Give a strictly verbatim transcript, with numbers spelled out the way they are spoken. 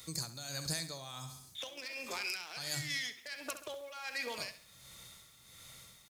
勤啊，你有冇聽過啊？宋慶勤啊，係啊，聽得多啦呢個名。